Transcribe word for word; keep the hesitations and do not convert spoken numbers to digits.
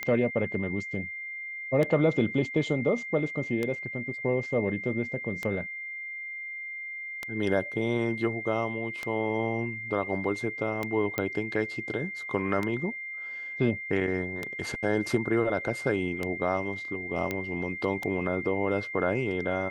historia para que me gusten. Ahora que hablas del PlayStation dos, ¿cuáles consideras que son tus juegos favoritos de esta consola? Mira que yo jugaba mucho Dragon Ball Z Budokai Tenkaichi tres con un amigo. Sí, Eh, ese- él siempre iba a la casa y lo jugábamos, lo jugábamos un montón, como unas dos horas por ahí. Era